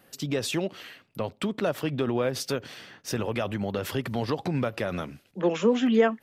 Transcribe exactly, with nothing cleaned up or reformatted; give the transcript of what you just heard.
Investigation dans toute l'Afrique de l'Ouest. C'est le regard du Monde Afrique. Bonjour Koumba Kane. Bonjour Julien.